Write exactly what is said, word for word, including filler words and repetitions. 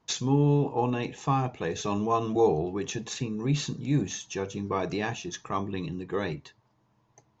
A small, ornate fireplace on one wall which had seen recent use judging by the ashes crumbling in the grate.